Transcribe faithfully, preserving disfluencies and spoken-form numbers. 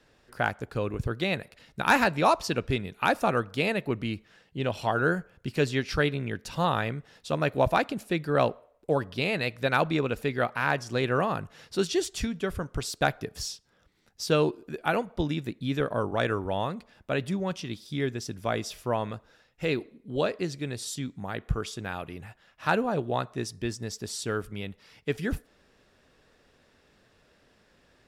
crack the code with organic. Now, I had the opposite opinion. I thought organic would be, you know, harder because you're trading your time. So I'm like, well, if I can figure out organic, then I'll be able to figure out ads later on. So it's just two different perspectives. So I don't believe that either are right or wrong, but I do want you to hear this advice from, hey, what is going to suit my personality and how do I want this business to serve me? And if you're